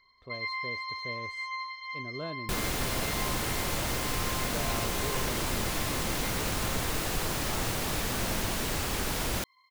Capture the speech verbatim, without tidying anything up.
place face to face in a learning